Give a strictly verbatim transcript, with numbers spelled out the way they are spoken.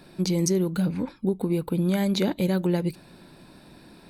nje nzirugavu gukubye ku nnyanja era gulabika